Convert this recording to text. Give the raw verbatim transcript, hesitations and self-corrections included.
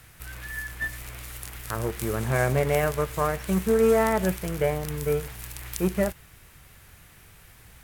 I hope you and her may never part, sing to the other, sing dandy. Each